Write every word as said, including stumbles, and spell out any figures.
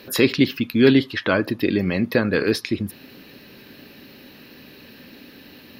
tatsächlich figürlich gestaltete Elemente an der östlichen